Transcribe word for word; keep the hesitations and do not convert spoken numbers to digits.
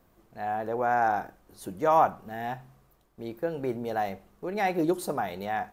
นะเรียกว่าสุดยอดนะมีเครื่องบินมีอะไรพูดง่ายคือยุคสมัยเนี้ย